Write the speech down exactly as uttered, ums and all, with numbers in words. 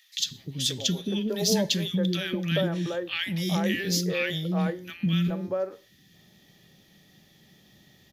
So अपने section से होता है employ I D S I number